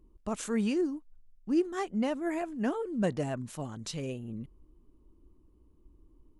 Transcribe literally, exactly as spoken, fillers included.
But for you, we might never have known Madame Fontaine."